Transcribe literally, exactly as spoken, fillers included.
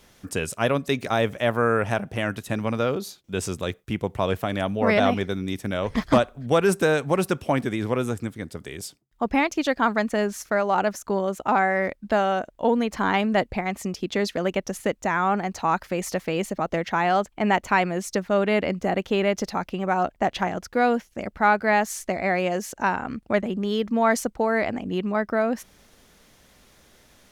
I don't think I've ever had a parent attend one of those. This is like people probably finding out more really? about me than they need to know. But what is the what is the point of these? What is the significance of these? Well, parent-teacher conferences for a lot of schools are the only time that parents and teachers really get to sit down and talk face-to-face about their child. And that time is devoted and dedicated to talking about that child's growth, their progress, their areas um, where they need more support and they need more growth.